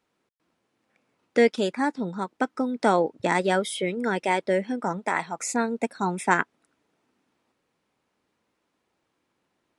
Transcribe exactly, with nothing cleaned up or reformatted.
對其他同學不公道也有損外界對香港大學生的看法